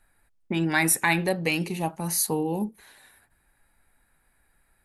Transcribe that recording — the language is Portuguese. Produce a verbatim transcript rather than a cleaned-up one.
Sim, mas ainda bem que já passou.